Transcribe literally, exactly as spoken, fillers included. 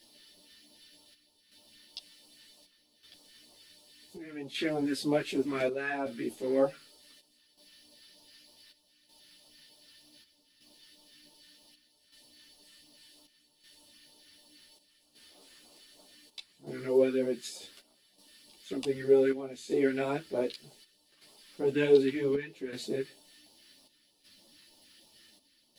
I haven't shown this much of my lab before. I don't know whether it's something you really want to see or not, but for those of you interested,